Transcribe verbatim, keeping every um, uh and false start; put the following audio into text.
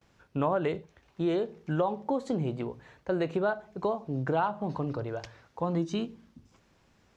नहले ये long question हो देखिबा एक ग्राफ अंकन करिबा कोन दिछि